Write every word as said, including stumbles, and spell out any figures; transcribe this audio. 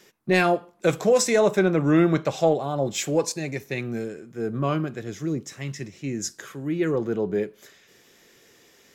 Now, of course, the elephant in the room with the whole Arnold Schwarzenegger thing, the, the moment that has really tainted his career a little bit,